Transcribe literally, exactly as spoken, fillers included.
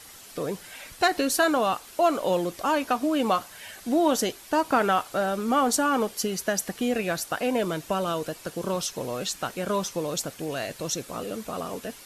Täytyy sanoa, on ollut aika huima vuosi takana. Mä oon saanut siis tästä kirjasta enemmän palautetta kuin rosvoloista, ja rosvoloista tulee tosi paljon palautetta.